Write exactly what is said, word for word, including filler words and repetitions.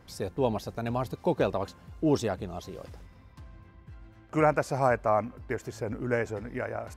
ja tuomassa tänne mahdollisesti kokeiltavaksi uusiakin asioita. Kyllähän tässä haetaan tietysti sen yleisön ja, ja